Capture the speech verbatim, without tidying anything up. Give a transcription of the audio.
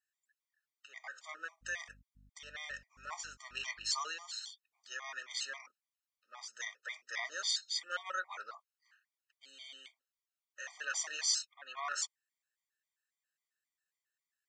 que actualmente tiene más de mil episodios, lleva en emisión más de veinte años, si no lo recuerdo, y es de las series animadas